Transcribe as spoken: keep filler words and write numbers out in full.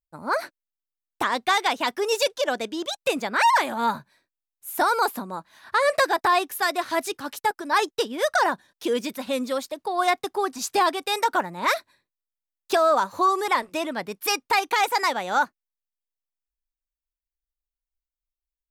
たかがひゃくにじゅっキロでビビってんじゃないわよ。そもそもあんたが体育祭で恥かきたくないって言うから休日返上してこうやってコーチしてあげてんだからね。今日はホームラン出るまで絶対返さないわよ。